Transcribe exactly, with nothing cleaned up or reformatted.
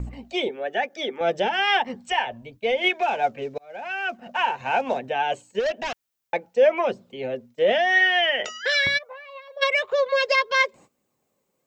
কি মজা কি মজা, চারদিকেই বরফে বরফ। আহা মজা আসছে, লাগছে, মস্তি হচ্ছে। আমারও খুব মজা পাচ্ছে।